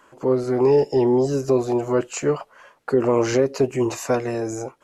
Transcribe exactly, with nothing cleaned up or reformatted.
Empoisonnée et mise dans une voiture que l'on jette d'une falaise.